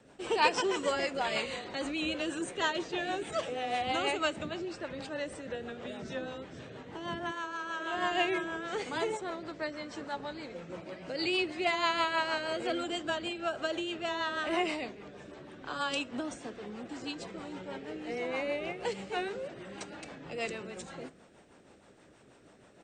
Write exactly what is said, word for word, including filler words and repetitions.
Cachos dois iguais. As meninas, os cachos. É. Nossa, mas como a gente tá bem parecida no vídeo. Ai. Mais falando do presidente da Bolívia. Bolívia! Saludos, Bolívia! Bolívia. É. Ai, nossa, tem muita gente comentando isso. É. Agora eu vou descansar.